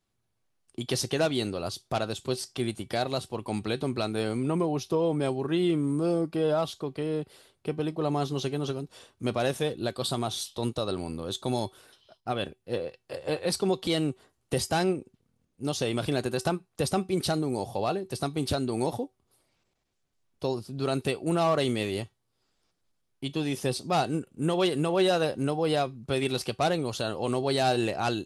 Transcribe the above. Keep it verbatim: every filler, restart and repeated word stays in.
y que se queda viéndolas para después criticarlas por completo, en plan de no me gustó, me aburrí, mm, qué asco, qué, qué película más, no sé qué, no sé cuánto, me parece la cosa más tonta del mundo. Es como, a ver, eh, eh, es como quien te están, no sé, imagínate, te están, te están pinchando un ojo, ¿vale? Te están pinchando un ojo todo- durante una hora y media. Y tú dices, va, n- no voy, no voy a, no voy a pedirles que paren, o sea, o no voy a, ale- al-